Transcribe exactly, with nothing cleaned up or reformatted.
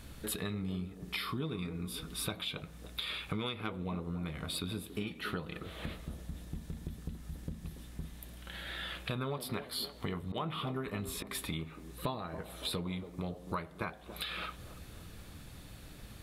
It's in the trillions section, and we only have one of them there, so this is eight trillion. And then what's next? We have one hundred sixty-five, so we will write that.